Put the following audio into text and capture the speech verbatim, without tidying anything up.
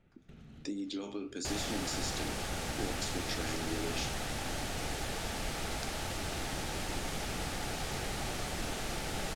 The Global Positioning System works with triangulation.